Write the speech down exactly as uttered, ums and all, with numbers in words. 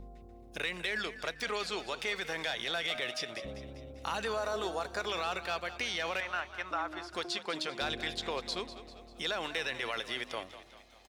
రెండేళ్లు ప్రతిరోజు ఒకే విధంగా ఇలాగే గడిచింది. ఆదివారాలు వర్కర్లు రారు కాబట్టి ఎవరైనా కింద ఆఫీస్కి వచ్చి కొంచెం గాలి పీల్చుకోవచ్చు. ఇలా ఉండేదండి వాళ్ళ జీవితం.